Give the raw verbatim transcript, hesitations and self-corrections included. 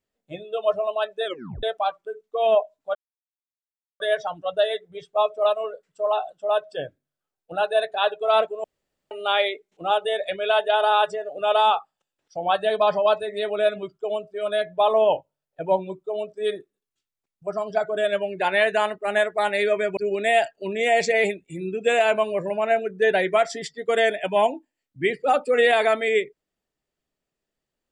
হিন্দু মুসলমানদের মধ্যে পার্থক্য করে সাম্প্রদায়িক বিস্ফাব ছড়ানোর ছড়াচ্ছেন। ওনাদের কাজ করার কোনো নাই। ওনাদের এমএলএ যারা আছেন ওনারা সমাজে বা সভাতে গিয়ে বলেন মুখ্যমন্ত্রী অনেক ভালো এবং মুখ্যমন্ত্রীর প্রশংসা করেন এবং জানের জান প্রাণের প্রাণ এইভাবে উনি উনি এসে হিন্দুদের এবং মুসলমানের মধ্যে ডাইভার্স সৃষ্টি করেন এবং বিস্ফাব ছড়িয়ে আগামী